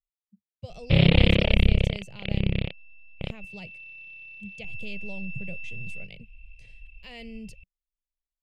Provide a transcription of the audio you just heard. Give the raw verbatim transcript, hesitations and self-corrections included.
but a lot of those little theatres are then have like decade-long productions running. And